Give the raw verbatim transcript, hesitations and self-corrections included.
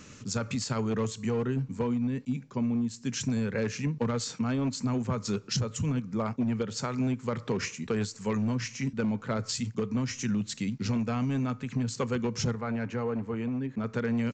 zapisały rozbiory, wojny i komunistyczny reżim oraz mając na uwadze szacunek dla uniwersalnych wartości, to jest wolności, demokracji, godności ludzkiej, żądamy natychmiastowego przerwania działań wojennych na terenie